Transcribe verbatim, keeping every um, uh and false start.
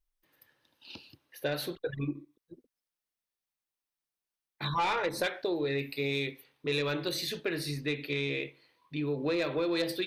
Está súper. Ajá, exacto, güey, de que me levanto así súper, de que digo, güey, a huevo, ya estoy